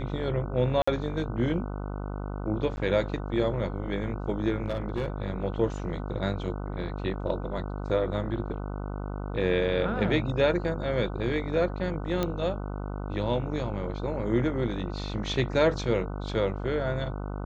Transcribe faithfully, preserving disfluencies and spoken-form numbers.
çekiniyorum. Onun haricinde dün burada felaket bir yağmur yaptı. Benim hobilerimden biri e, motor sürmektir. En çok e, keyif aldığım aktivitelerden biridir. E, eve Ha. giderken evet eve giderken bir anda yağmur yağmaya başladı ama öyle böyle değil. Şimşekler çar- çarpıyor yani